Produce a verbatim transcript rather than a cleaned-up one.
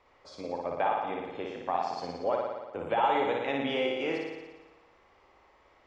some more about the unification process and what the value of an M B A is